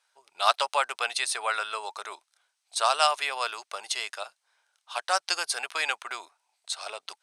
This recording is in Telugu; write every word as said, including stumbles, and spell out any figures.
నాతో పాటు పనిచేసే వాళ్లల్లో ఒకరు చాలా అవయవాలు పనిచేయక హఠాత్తుగా చనిపోయినప్పుడు చాలా దుఃఖం